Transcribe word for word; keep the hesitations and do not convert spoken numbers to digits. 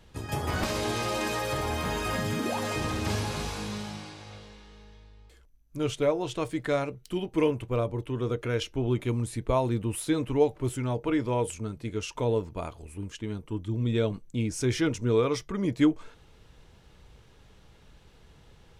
Na Estela está a ficar tudo pronto para a abertura da creche pública municipal e do Centro Ocupacional para Idosos na antiga Escola de Barros. O investimento de um milhão e seiscentos mil euros permitiu